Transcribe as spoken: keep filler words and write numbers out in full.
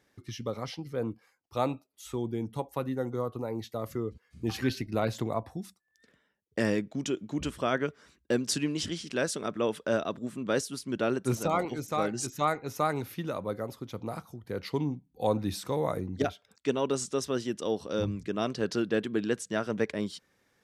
Wirklich überraschend, wenn Brandt zu den Top-Verdienern gehört und eigentlich dafür nicht richtig Leistung abruft? Äh, gute, gute Frage. Ähm, zu dem nicht richtig Leistung ablauf, äh, abrufen, weißt du, es mir da letztens es sagen, es, sagen, es, sagen, es sagen viele, aber ganz kurz, ich habe nachgeguckt, der hat schon ordentlich Score eigentlich. Ja, genau, das ist das, was ich jetzt auch ähm, genannt hätte. Der hat über die letzten Jahre hinweg eigentlich